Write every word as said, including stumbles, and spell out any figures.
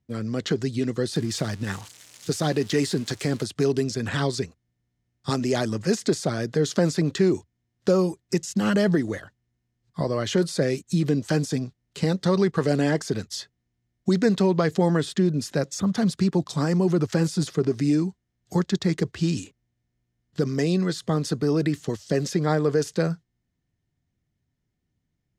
on much of the university side now, the side adjacent to campus buildings and housing. On the Isla Vista side, there's fencing too, though it's not everywhere. Although I should say, even fencing can't totally prevent accidents. We've been told by former students that sometimes people climb over the fences for the view or to take a pee. The main responsibility for fencing Isla Vista?